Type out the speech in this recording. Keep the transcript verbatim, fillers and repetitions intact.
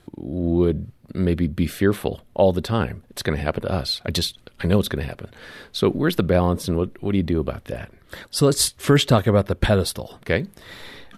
would maybe be fearful all the time. It's going to happen to us. I just, I know it's going to happen. So where's the balance, and what, what do you do about that? So let's first talk about the pedestal. Okay.